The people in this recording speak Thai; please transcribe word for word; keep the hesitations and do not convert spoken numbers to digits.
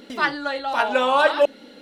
ฟันเลยหรอฟันเลย